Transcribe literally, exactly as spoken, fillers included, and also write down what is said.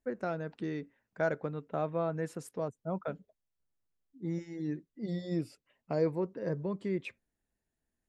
Aproveitar, né? Porque, cara, quando eu tava nessa situação, cara, e e isso. Aí eu vou. É bom que, tipo,